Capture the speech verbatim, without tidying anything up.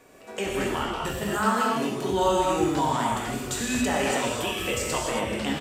Everyone, the finale will blow your mind with two days of Geekfest top end and